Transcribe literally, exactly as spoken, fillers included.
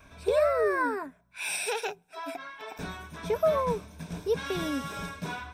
Yeah! Yoo-hoo! Yippee!